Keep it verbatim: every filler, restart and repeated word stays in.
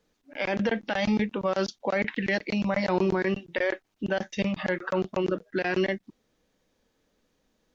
At the time it was quite clear in my own mind that the thing had come from the planet